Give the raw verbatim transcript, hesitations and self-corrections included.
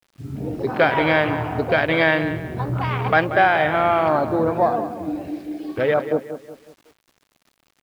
Dekat dengan dekat dengan pantai. Ha, tu nampak. Gaya pop.